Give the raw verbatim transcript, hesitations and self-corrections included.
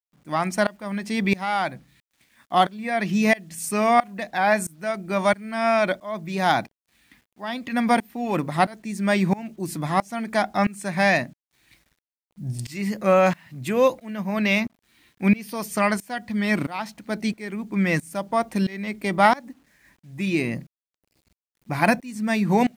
तो आंसर आपका होना चाहिए Bihar. Earlier he had served as the governor of Bihar. Point number four, Bharat is my home उस भाषण का अंश है जिस जो उन्होंने उन्नीस सौ सड़सठ में राष्ट्रपति के रूप में शपथ लेने के बाद दिए। Bharat is my home